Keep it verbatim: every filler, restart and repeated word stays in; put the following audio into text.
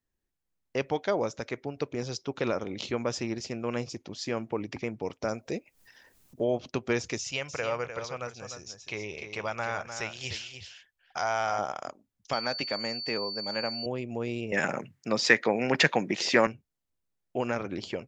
época o hasta qué punto piensas tú que la religión va a seguir siendo una institución política importante? ¿O tú crees que siempre, siempre va a haber personas, haber personas neces- que, que, que van a, que van a seguir, seguir a, fanáticamente o de manera muy, muy, uh, no sé, con mucha convicción una religión?